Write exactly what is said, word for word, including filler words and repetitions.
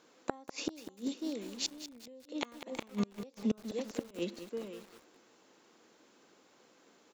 But he, he looked up and yet not afraid.